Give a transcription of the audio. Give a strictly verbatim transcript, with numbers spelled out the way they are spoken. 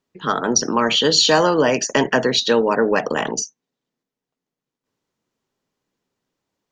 ponds, marshes, shallow lakes, and other stillwater wetlands.